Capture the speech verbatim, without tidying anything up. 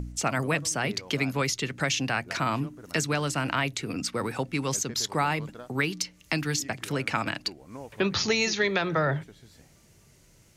It's on our website, giving voice to depression dot com, as well as on iTunes, where we hope you will subscribe, rate, and respectfully comment. And please remember,